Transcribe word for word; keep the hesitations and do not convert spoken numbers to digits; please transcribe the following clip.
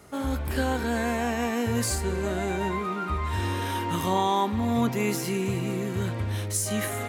Caresse rend mon désir si fou.